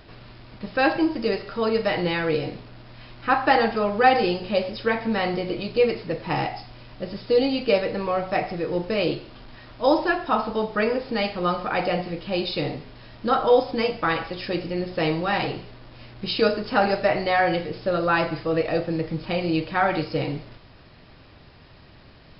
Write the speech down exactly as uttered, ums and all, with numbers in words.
The first thing to do is call your veterinarian. Have Benadryl ready in case it's recommended that you give it to the pet, as the sooner you give it, the more effective it will be. Also, if possible, bring the snake along for identification. Not all snake bites are treated in the same way. Be sure to tell your veterinarian if it's still alive before they open the container you carried it in.